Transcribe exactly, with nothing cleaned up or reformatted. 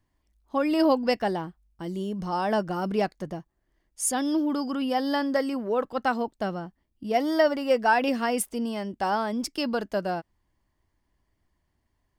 ಹೊಳ್ಳಿ ಹೋಗ್ಬೇಕಲಾ ಅಲ್ಲಿ ಭಾಳ ಗಾಬ್ರಿ ಆಗ್ತದ. ಸಣ್ ಹುಡುಗ್ರು ಯಲ್ಲಂದಲ್ಲಿ ಓಡ್ಕೋತ ಹೋಗ್ತಾವ, ಯಲ್ಲವರಿಗೆ ಗಾಡಿ ಹಾಯಸ್ತೀನಿ ಅಂತ ಅಂಜ್ಕಿ ಬರ್ತದ.